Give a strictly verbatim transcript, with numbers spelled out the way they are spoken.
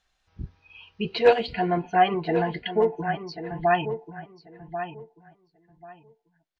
Wie töricht kann man sein, wenn man betrunken sein, wenn man weint.